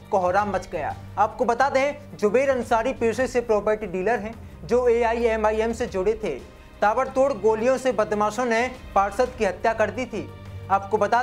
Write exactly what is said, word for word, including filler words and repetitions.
कोहराम मच गया। आपको बता दें, जुबैर अंसारी पेशे से प्रॉपर्टी डीलर हैं जो ए आई एम आई एम से जुड़े थे। ताबड़तोड़ गोलियों से बदमाशों ने पार्षद की हत्या कर दी थी। आपको बता